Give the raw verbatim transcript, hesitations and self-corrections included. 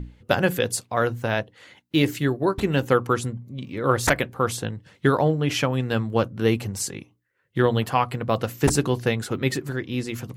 benefits are that if you're working in a third person or a second person, you're only showing them what they can see. You're only talking about the physical thing, so it makes it very easy for the